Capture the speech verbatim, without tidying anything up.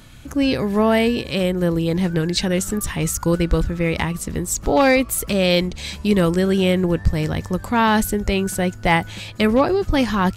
Roy and Lillian have known each other since high school. They both were very active in sports, and you know, Lillian would play like lacrosse and things like that, and Roy would play hockey.